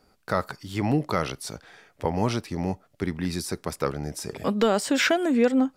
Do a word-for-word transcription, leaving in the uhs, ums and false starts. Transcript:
как ему кажется, поможет ему приблизиться к поставленной цели. Да, совершенно верно.